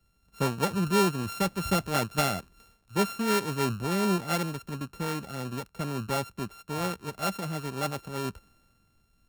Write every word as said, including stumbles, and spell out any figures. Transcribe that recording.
So what we do is we set this up like that. This here is a brand new item that's going to be carried on the upcoming Bell Speak store. It also has a level three